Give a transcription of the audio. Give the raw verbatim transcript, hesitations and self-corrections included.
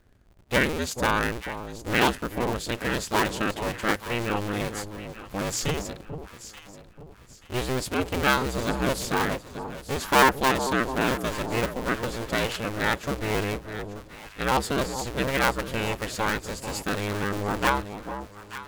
During this time, males perform a synchronous slideshow to attract female mates for the season. Using the Smoky Mountains as a host site, these fireflies serve both as a beautiful representation of natural beauty and also as a significant opportunity for scientists to study and learn more about them.